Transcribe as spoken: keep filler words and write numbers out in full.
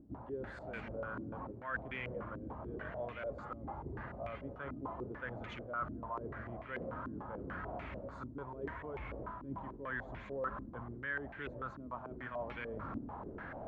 gifts and the, and the marketing and the, the, all of that stuff. Uh, be thankful for the things that you have in your life and be grateful for your family. This has been Lightfoot. Thank you for all your support, and Merry Christmas and have a happy holiday.